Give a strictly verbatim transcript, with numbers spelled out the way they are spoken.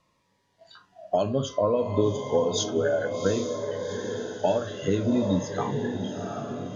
Almost all of those costs were fixed or heavily discounted.